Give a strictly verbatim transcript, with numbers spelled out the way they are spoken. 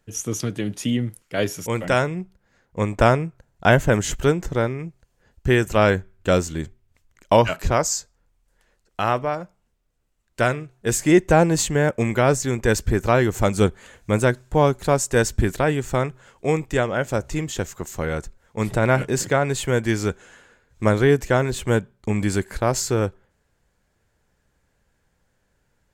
Ist das mit dem Team geisteskrank. Und dann, und dann einfach im Sprintrennen P drei Gasly. Auch ja. krass. Aber dann, es geht da nicht mehr um Gasly und der ist P drei gefahren, sondern man sagt, boah krass, der ist P drei gefahren und die haben einfach Teamchef gefeuert. Und danach ist gar nicht mehr diese, man redet gar nicht mehr um diese krasse